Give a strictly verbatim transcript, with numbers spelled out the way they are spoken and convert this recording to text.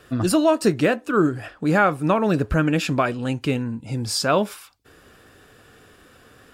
There's a lot to get through. We have not only the premonition by Lincoln himself,